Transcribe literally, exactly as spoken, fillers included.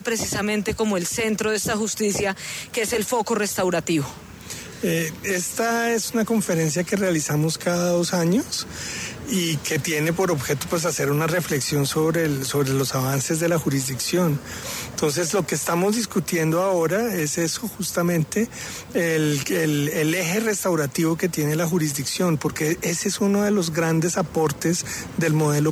precisamente como el centro de esta justicia, que es el foco restaurativo? Eh, esta es una conferencia que realizamos cada dos años y que tiene por objeto pues hacer una reflexión sobre, el, sobre los avances de la jurisdicción. Entonces lo que estamos discutiendo ahora es eso, justamente el, el, el eje restaurativo que tiene la jurisdicción, porque ese es uno de los grandes aportes del modelo